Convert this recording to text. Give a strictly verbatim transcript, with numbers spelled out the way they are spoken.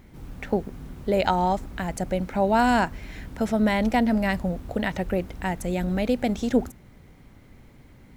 ถูก lay off อาจจะเป็นเพราะว่า performance การทำงานของคุณอัธกฤษอาจจะยังไม่ได้เป็นที่ถูก